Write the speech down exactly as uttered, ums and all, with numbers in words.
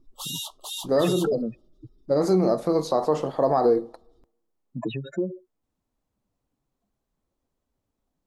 ده نازل من ده نازل من ألفين وتسعتاشر، حرام عليك. انت شفته؟